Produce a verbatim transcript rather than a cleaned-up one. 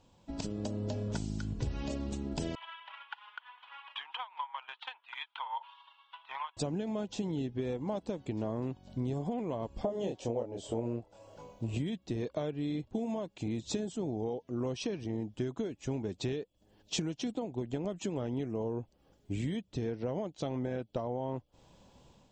Zamlema Chinyibe Matakinang Nihonla Pamye Chungwanesung Yute Ari Pumaki Chensuo Losherin Dege Chungbeje Chilochidongo Yangapchungani Lor Yute Rawan Changme Tawang